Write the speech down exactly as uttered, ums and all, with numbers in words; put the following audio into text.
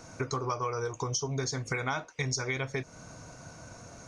pertorbadora del consum desenfrenat ens haguera fet